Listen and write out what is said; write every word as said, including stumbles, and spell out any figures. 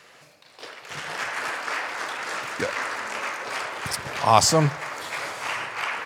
Yeah. Awesome.